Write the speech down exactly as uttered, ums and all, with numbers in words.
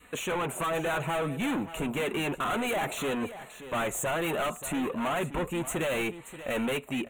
the show and find out how you can get in on the action by signing up to MyBookie today and make the